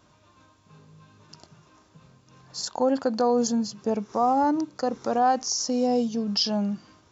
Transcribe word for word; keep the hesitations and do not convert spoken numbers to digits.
сколько должен сбербанк корпорация юджин